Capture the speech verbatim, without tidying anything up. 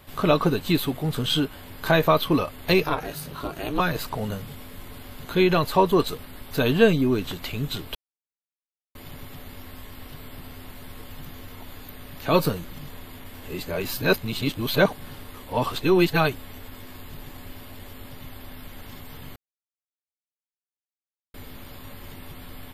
克劳克的技术工程师开发出了 A R S 和 M R S 功能，可以让操作者在任意位置停止、调整。